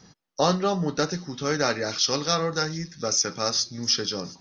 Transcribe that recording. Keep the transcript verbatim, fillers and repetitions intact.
آن را مدت کوتاهی در یخچال قرار دهید و سپس نوش جان.